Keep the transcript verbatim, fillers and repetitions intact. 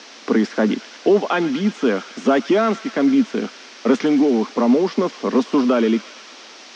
происходить. Об амбициях, заокеанских амбициях рестлинговых промоушенов рассуждали